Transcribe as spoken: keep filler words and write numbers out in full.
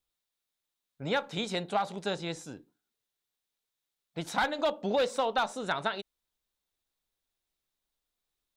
你要提前抓出这些事，你才能够不会受到市场上一